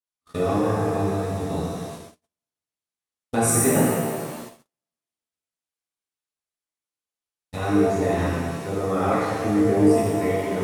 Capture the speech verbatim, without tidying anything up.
خيار مضاد. بس كده؟ يا عم ازاي يا عم؟ ده انا ما اعرفش كل ده.